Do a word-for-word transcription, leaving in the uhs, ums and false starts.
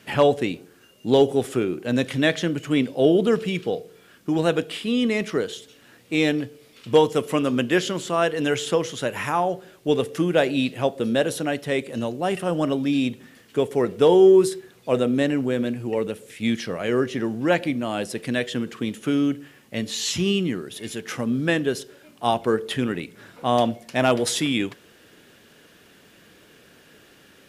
healthy, local food, and the connection between older people who will have a keen interest in both the, from the medicinal side and their social side. How will the food I eat help the medicine I take and the life I want to lead go forward? Those are the men and women who are the future. I urge you to recognize the connection between food and seniors is a tremendous opportunity. Um, and I will see you